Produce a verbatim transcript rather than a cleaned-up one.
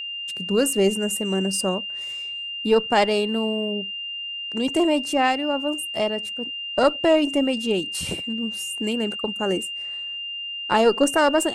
acho que duas vezes na semana só. E eu parei no, no intermediário avançado. Era tipo upper intermediate. Não, s- nem lembro como falei isso. Aí eu gostava bastante.